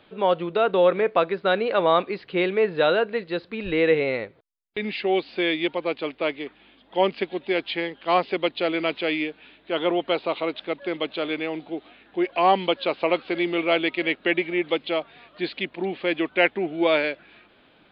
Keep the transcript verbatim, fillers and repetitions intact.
मौजूदा दौर में पाकिस्तानी अवाम इस खेल में ज्यादा दिलचस्पी ले रहे हैं। इन शोज से ये पता चलता है कि कौन से कुत्ते अच्छे हैं, कहाँ से बच्चा लेना चाहिए, कि अगर वो पैसा खर्च करते हैं बच्चा लेने, उनको कोई आम बच्चा सड़क से नहीं मिल रहा है, लेकिन एक पेडिग्रीड बच्चा जिसकी प्रूफ है, जो टैटू हुआ है,